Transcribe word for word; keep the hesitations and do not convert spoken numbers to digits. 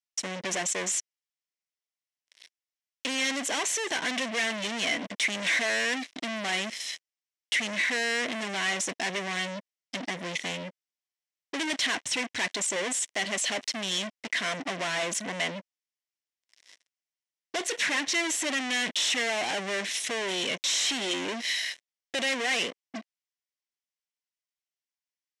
someone possesses. And it's also the underground union between her and life, between her and the lives of everyone and everything. What are the top three practices that has helped me become a wise woman? What's a practice that I'm not sure I'll ever fully achieve, but I write?